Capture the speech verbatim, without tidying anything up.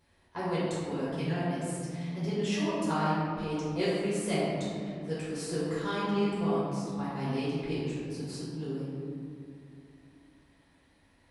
I went to work in earnest, and in a short time paid every cent that was so kindly advanced by my lady patrons of Saint Louis.